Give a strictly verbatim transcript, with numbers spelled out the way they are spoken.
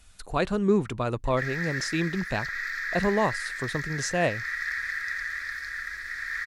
was quite unmoved by the parting and seemed, in fact, at a loss for something to say.